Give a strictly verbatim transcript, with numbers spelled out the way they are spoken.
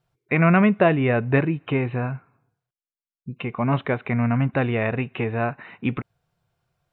en una mentalidad de riqueza, y que conozcas que en una mentalidad de riqueza y